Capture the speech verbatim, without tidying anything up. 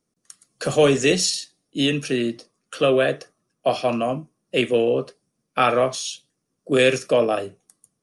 Cyhoeddus, un pryd, clywed, ohonom, ei fod, aros, gwyrdd golau.